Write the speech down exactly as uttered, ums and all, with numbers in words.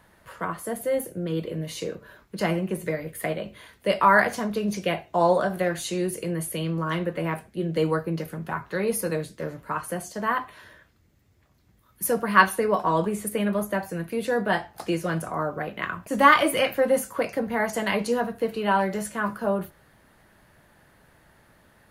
processes made in the shoe, which I think is very exciting. They are attempting to get all of their shoes in the same line, but they have, you know, they work in different factories. So there's, there's a process to that. So perhaps they will all be sustainable steps in the future, but these ones are right now. So that is it for this quick comparison. I do have a fifty dollar discount code